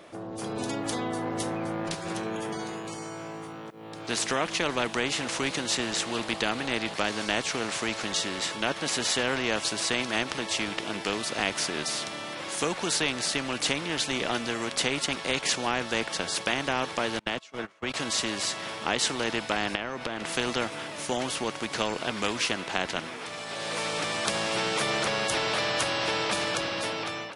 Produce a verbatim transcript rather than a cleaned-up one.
The structural vibration frequencies will be dominated by the natural frequencies, not necessarily of the same amplitude on both axes. Focusing simultaneously on the rotating X Y vector spanned out by the natural frequencies, isolated by a narrowband filter, forms what we call a motion pattern.